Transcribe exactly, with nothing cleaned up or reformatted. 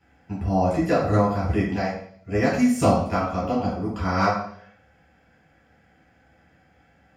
พอที่จะรองการผลิตในระยะที่สองตามความต้องการของลูกค้า